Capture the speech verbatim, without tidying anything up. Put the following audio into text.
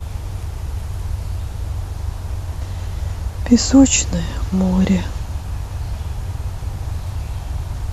песочное море